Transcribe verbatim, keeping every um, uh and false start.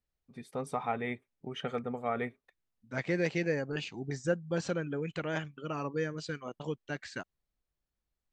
يستنصح عليك ويشغل دماغه عليك. ده كده كده يا باشا، وبالذات مثلا لو انت رايح من غير عربيه مثلا وهتاخد تاكسي